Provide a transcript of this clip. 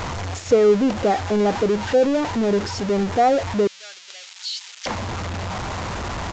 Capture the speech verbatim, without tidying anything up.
Se ubica en la periferia noroccidental de Dordrecht.